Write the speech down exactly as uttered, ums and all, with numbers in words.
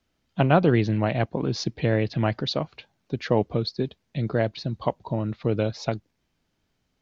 Another reason why Apple is superior to Microsoft, the troll posted, and grabbed some popcorn for the sug.